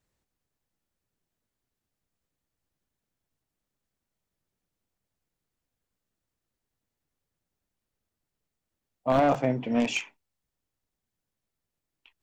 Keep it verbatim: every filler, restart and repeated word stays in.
اه فهمت ماشي.